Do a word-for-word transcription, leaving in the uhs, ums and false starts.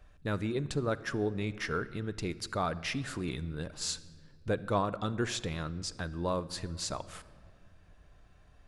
Now the intellectual nature imitates God chiefly in this, that God understands and loves himself.